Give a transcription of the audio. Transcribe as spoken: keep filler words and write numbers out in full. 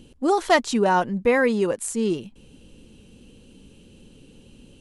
We'll fetch you out and bury you at sea.